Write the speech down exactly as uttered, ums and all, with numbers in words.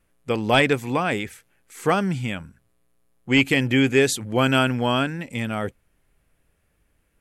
the light of life from Him. We can do this one-on-one in our